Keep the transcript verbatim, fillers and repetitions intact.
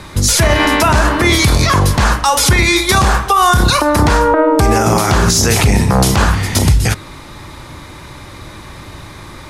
Stand by me, I'll be your fun. You know, I was thinking.